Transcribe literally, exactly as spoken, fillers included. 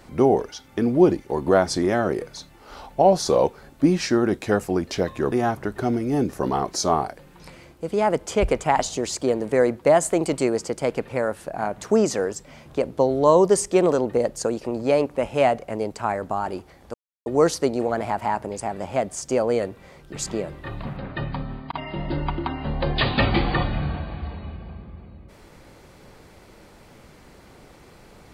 doors in woody or grassy areas. Also, be sure to carefully check your body after coming in from outside. If you have a tick attached to your skin, the very best thing to do is to take a pair of uh, tweezers, get below the skin a little bit so you can yank the head and the entire body. The worst thing you want to have happen is have the head still in your skin.